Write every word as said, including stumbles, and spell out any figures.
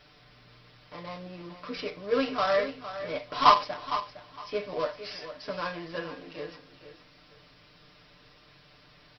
and then you push it really hard, and it pops out. See if it works. Sometimes it doesn't because